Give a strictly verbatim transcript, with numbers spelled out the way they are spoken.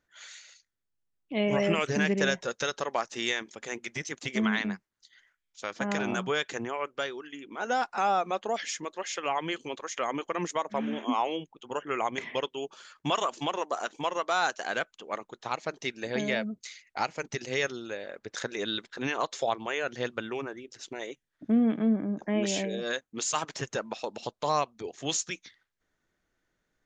نروح آه نقعد هناك اسكندرية. ثلاث ثلاث اربع ايام، فكان جدتي بتيجي معانا. امم. اه ففاكر ان اه. ابويا كان يقعد بقى يقول لي ما لا آه ما تروحش ما تروحش للعميق وما تروحش للعميق، وانا مش بعرف أمو- اعوم، كنت بروح له العميق برضه. مره في مره بقى في مره بقى اتقلبت، وانا كنت عارفه انت اللي هي، اه. عارفه انت اللي هي اللي بتخلي اللي بتخليني اطفو على الميه، اللي هي البالونه دي اللي اسمها ايه، امم أمم، أمم. ايوه مش ايوه. آه، مش صاحبة الت- بح- بحطها ب- في وسطي.